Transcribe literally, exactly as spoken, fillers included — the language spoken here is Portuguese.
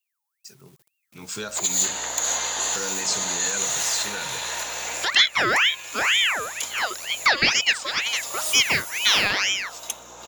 Não, não fui a fundo pra ler sobre ela, pra assistir nada.